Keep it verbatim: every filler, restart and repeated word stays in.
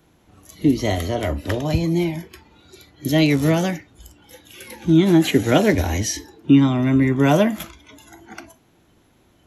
Who's that? Is that our boy in there? Is that your brother? Yeah, that's your brother, guys. You all remember your brother?